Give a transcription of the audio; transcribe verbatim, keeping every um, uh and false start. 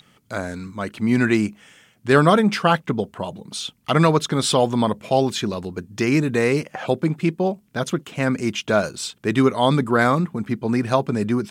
and my community, they're not intractable problems. I don't know what's going to solve them on a policy level, but day-to-day helping people, that's what CAMH does. They do it on the ground when people need help, and they do it